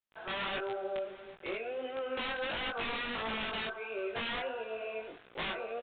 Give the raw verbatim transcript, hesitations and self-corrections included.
إن الأبرار في نعيم وإن